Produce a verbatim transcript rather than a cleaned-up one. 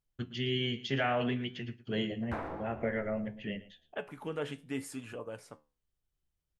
de tirar o limite de player, né? Dá pra jogar o Next Gen. É porque quando a gente decide jogar essa